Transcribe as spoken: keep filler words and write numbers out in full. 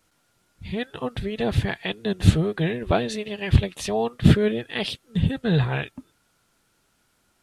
Hin und wieder verenden Vögel, weil sie die Reflexion für den echten Himmel halten.